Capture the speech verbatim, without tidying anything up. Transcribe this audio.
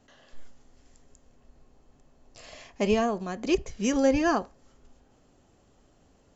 реал мадрид виллареал